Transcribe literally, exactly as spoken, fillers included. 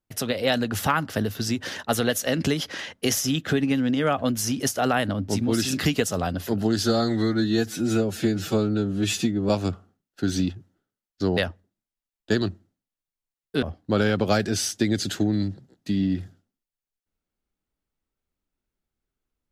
sogar eher eine Gefahrenquelle für sie. Also letztendlich ist sie Königin Rhaenyra und sie ist alleine und obwohl sie muss ich, diesen Krieg jetzt alleine führen. Obwohl ich sagen würde, jetzt ist er auf jeden Fall eine wichtige Waffe für sie. So. Ja. Daemon. Ja. Weil er ja bereit ist, Dinge zu tun, die